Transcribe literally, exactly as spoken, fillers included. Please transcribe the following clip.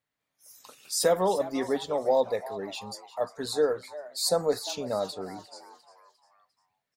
Several of the original wall decorations are preserved, some with Chinosseries.